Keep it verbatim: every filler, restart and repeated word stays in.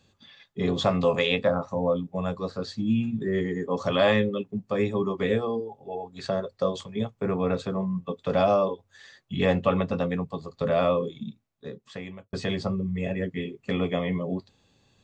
eh, usando becas o alguna cosa así, eh, ojalá en algún país europeo o quizás en Estados Unidos, pero por hacer un doctorado y eventualmente también un postdoctorado y eh, seguirme especializando en mi área, que, que es lo que a mí me gusta.